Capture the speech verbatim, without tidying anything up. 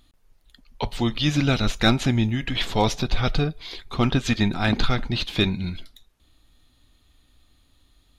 Obwohl Gisela das ganze Menü durchforstet hatte, konnte sie den Eintrag nicht finden.